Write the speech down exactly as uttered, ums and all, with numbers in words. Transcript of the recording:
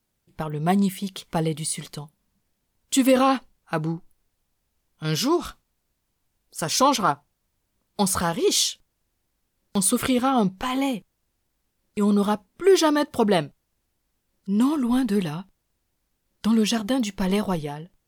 par le magnifique palais du sultan. « Tu verras, Abou. Un jour, ça changera. On sera riche. On s'offrira un palais. Et on n'aura plus jamais de problème. » Non loin de là, dans le jardin du palais royal,